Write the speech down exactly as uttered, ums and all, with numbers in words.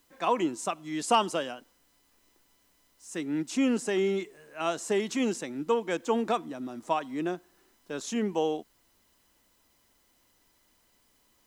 九年十月三十日，城村四啊四川成都嘅中級人民法院呢，就宣布